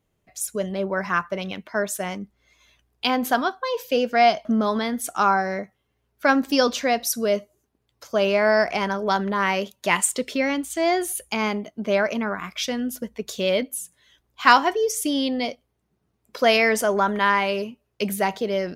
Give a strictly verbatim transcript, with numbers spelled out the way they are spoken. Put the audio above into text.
when they were happening in person. And some of my favorite moments are from field trips with player and alumni guest appearances and their interactions with the kids. How have you seen players, alumni, executive